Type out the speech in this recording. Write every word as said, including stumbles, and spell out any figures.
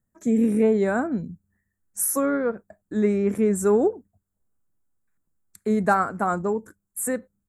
qui rayonne sur les réseaux et dans, dans d'autres types